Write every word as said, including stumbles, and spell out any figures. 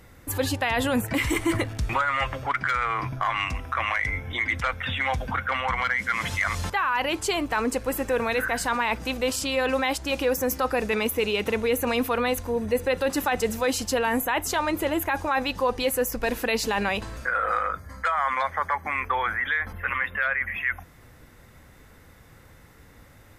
În sfârșit ai ajuns. Băi, mă bucur că am că m-ai invitat și mă bucur că mă urmăreai, că nu știam. Da, recent am început să te urmăresc așa mai activ, deși lumea știe că eu sunt stalker de meserie. Trebuie să mă informez cu despre tot ce faceți voi și ce lansați și am înțeles că acum vii cu o piesă super fresh la noi. Uh, da, am lansat acum două zile, se numește Arif și